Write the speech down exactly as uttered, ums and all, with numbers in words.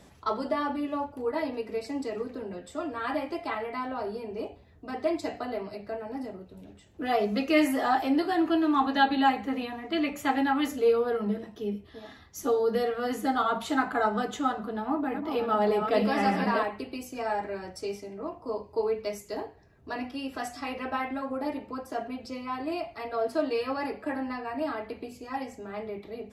అబుదాబిలో కూడా ఇమిగ్రేషన్ జరుగుతుండొచ్చు. నాదైతే కెనడాలో అయ్యింది, బట్ దెన్ చెప్పలేము, ఎక్కడన్నా జరుగుతుండొచ్చు. రైట్, బికాజ్ ఎందుకు అనుకున్నాం అబుదాబిలో అవుతుంది అని అంటే లైక్ సెవెన్ అవర్స్ లే ఓవర్ ఉండే lucky. So there was an option అక్కడ అవ్వచ్చు అనుకున్నాము, బట్ ఏం అవ్వలేదు. అక్కడ ఆర్టీపీసీఆర్ చేసిండ్రు కోవిడ్ టెస్ట్. మనకి ఫస్ట్ హైదరాబాద్ లో కూడా రిపోర్ట్ సబ్మిట్ చేయాలి, అండ్ ఆల్సో లే ఓవర్ ఎక్కడున్నా కానీ ఆర్టీపీసీఆర్ ఇస్ మ్యాండేటరీ.